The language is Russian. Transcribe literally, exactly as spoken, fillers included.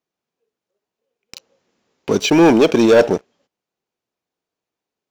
Почему? Мне приятно.